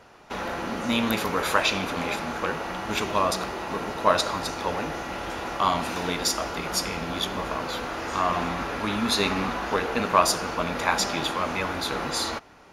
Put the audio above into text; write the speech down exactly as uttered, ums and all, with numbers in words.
namely for refreshing information from Twitter, which requires, requires constant polling um, for the latest updates in user profiles. Um, we're using, we're in the process of implementing task queues for our mailing service.